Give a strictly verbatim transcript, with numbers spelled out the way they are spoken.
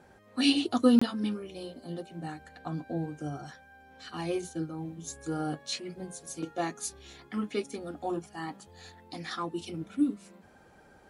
We are going down memory lane and looking back on all the highs, the lows, the achievements, the setbacks, and reflecting on all of that and how we can improve.